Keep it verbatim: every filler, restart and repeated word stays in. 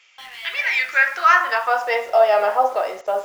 I mean like you could have told us in the first place oh ya my house got insta